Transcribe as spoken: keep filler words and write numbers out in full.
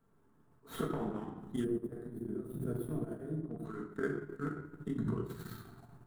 Cependant, il est accusé d'incitation à la haine contre le peuple écosse.